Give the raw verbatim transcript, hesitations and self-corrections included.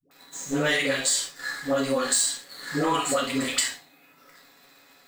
Americans were the ones known for the meat.